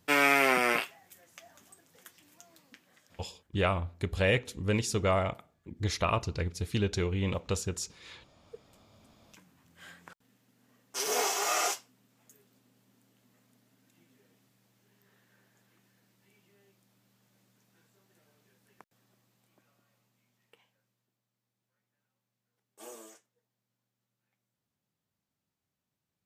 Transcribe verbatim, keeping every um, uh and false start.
Auch, ja, geprägt, wenn nicht sogar gestartet. Da gibt es ja viele Theorien, ob das jetzt